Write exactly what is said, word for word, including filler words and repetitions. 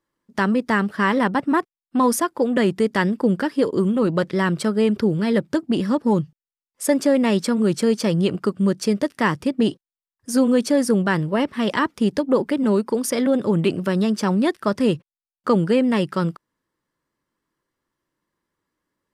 tám mươi tám khá là bắt mắt, màu sắc cũng đầy tươi tắn cùng các hiệu ứng nổi bật làm cho game thủ ngay lập tức bị hớp hồn. Sân chơi này cho người chơi trải nghiệm cực mượt trên tất cả thiết bị. Dù người chơi dùng bản web hay app thì tốc độ kết nối cũng sẽ luôn ổn định và nhanh chóng nhất có thể. Cổng game này còn